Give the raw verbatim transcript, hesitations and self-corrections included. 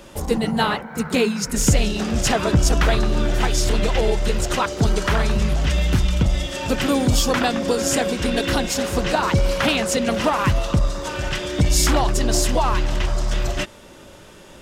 Often and not, the gaze the same. Terror terrain, price on your organs, clock on your brain. The blues remembers everything the country forgot. Hands in the rot, slaughter in the SWAT.